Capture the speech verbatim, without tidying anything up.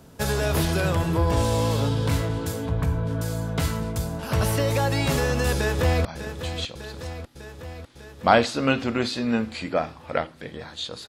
주시옵소서. 말씀을 들을 수 있는 귀가 허락되게 하셔서